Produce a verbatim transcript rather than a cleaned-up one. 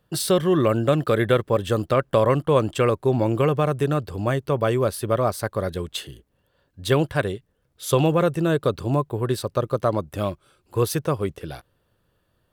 ଶ୍ୱରରୁ London corridor ପର୍ଯ୍ୟନ୍ତ Toronto ଅଞ୍ଚଳକୁ ମଙ୍ଗଳବାର ଦିନ ଧୂମାୟିତ ବାୟୁ ଆସିବାର ଆଶା କରାଯାଉଛି, ଯେଉଁଠାରେ ସୋମବାର ଦିନ ଏକ ଧୂମକୁହୁଡି ସତର୍କତା ମଧ୍ୟ ଘୋଷିତ ହୋଇଥିଲା ।